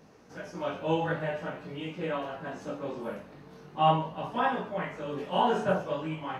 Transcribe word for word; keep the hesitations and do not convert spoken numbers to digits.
So much overhead, trying to communicate, all that kind of stuff goes away. Um, a final point, so all this stuff about lean mind